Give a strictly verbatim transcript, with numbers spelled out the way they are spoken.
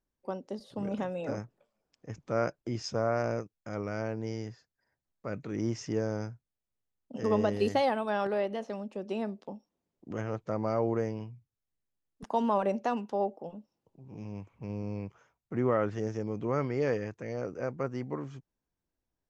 ¿Cuántos son mis Bueno, amigos? está, está Isaac, Alanis, Patricia, Con Patricia eh, ya no me hablo desde hace mucho tiempo. bueno, está Mauren. Con Maureen tampoco. Ujú. Pero igual siguen siendo tus amigas, ellas están para ti por,